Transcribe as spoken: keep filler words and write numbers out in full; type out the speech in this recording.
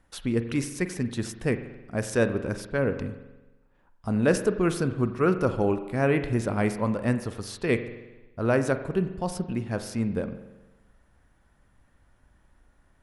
must be at least six inches thick, I said with asperity. Unless the person who drilled the hole carried his eyes on the ends of a stick, Eliza couldn't possibly have seen them.